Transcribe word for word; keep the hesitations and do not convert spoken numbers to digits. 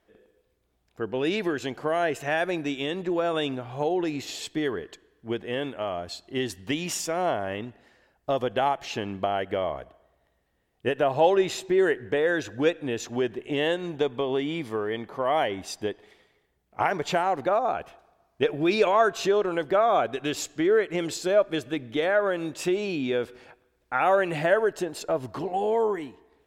For believers in Christ, having the indwelling Holy Spirit within us is the sign of adoption by God. That the Holy Spirit bears witness within the believer in Christ that I'm a child of God, that we are children of God, that the Spirit Himself is the guarantee of our inheritance of glory